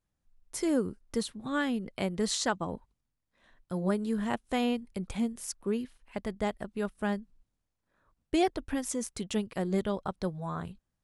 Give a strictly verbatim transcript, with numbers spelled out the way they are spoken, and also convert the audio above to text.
two. The swine and the shovel. And when you have feigned intense grief at the death of your friend, bid the princess to drink a little of the wine,